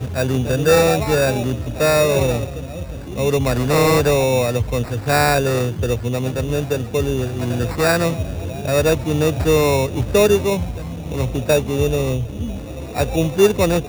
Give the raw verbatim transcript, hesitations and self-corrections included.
al intendente, al diputado Mauro Marinero, a los concejales, pero fundamentalmente al pueblo iglesiano. La verdad que un hecho histórico, un hospital que viene a cumplir con esto